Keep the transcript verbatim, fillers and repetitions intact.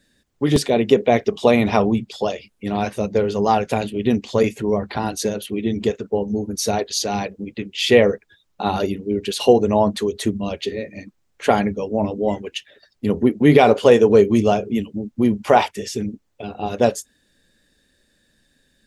we just got to get back to playing how we play. You know, I thought there was a lot of times we didn't play through our concepts. We didn't get the ball moving side to side. We didn't share it. Uh, you know, we were just holding on to it too much and, and trying to go one on one, which, you know, we, we got to play the way we like, you know, we practice. And uh, uh, that's,